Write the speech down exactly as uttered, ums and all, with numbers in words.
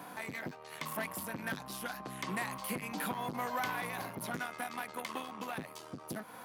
Frank Sinatra, Nat King Cole, Mariah. Turn out that Michael Bublé. Turn